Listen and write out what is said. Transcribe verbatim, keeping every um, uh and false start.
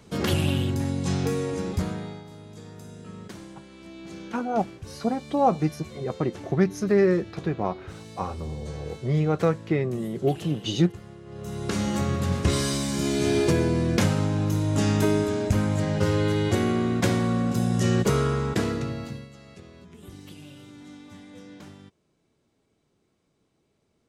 ただ、それとは別にやっぱり個別で、例えば、あの、新潟県に大きい美術